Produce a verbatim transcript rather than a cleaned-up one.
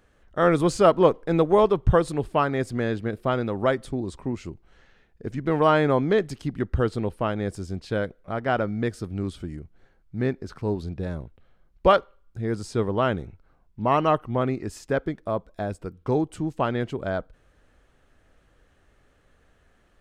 Earners, what's up? Look, in the world of personal finance management, finding the right tool is crucial. If you've been relying on Mint to keep your personal finances in check, I got a mix of news for you. Mint is closing down. But here's a silver lining. Monarch Money is stepping up as the go-to financial app